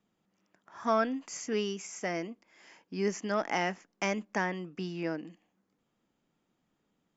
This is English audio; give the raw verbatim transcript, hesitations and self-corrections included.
Hon Sui Sen Yusnor Ef and Tan Biyun